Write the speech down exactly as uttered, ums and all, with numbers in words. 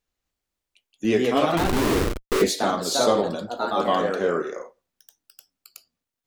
The economy grew based on the settlement of Ontario.